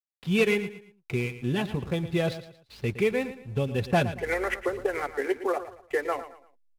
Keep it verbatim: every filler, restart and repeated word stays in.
quieren que las urgencias se queden donde están. Que no nos cuenten la película, que no.